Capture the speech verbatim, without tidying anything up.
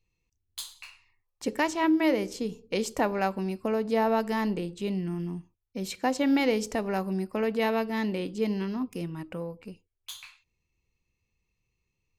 Kika kya mmere ki ekitabula ku mikolo gy'Abaganda egy'ennono? Ekika ky'emmere ekitabula ku mikolo gy'Abaganda egy'ennono ge matooke.